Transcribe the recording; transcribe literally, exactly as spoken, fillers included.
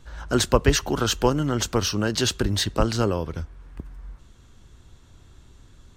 Els papers corresponen als personatges principals de l'obra.